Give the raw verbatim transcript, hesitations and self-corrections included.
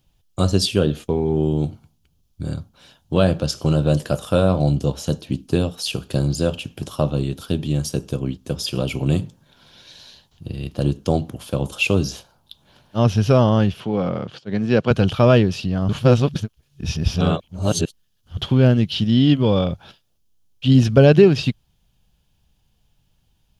Ah, c'est sûr, il faut. Merde. Ouais, parce qu'on a vingt-quatre heures, on dort sept huit heures. Sur quinze heures, tu peux travailler très bien sept heures, huit heures sur la journée. Et t'as le temps pour faire autre chose. Non, c'est ça, hein, il faut, euh, faut s'organiser. Après, tu as le travail aussi. Hein. De toute façon, c'est, c'est ça. Ah, ah, c'est- Faut trouver un équilibre. euh, Puis se balader aussi.